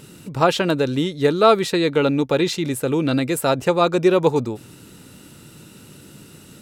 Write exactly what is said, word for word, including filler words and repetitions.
ಭಾಷಣದಲ್ಲಿ ಎಲ್ಲಾ ವಿಷಯಗಳನ್ನು ಪರಿಶೀಲಿಸಲು ನನಗೆ ಸಾಧ್ಯವಾಗದಿರಬಹುದು.